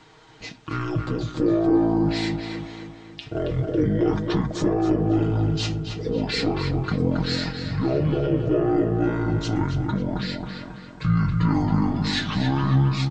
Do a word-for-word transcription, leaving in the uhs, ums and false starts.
amplifiers, um, electric violins, of course I endorse Yamaha violins, I endorse D'Addario strings.